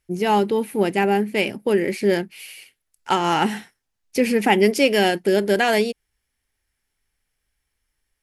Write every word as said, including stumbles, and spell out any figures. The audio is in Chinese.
你就要多付我加班费，或者是啊、就是反正这个得得到的益。